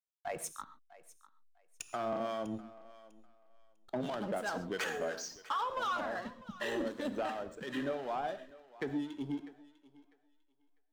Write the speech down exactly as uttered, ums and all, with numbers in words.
Um, Omar got some good advice. Omar! Omar Gonzalez. And you know why? Because he, he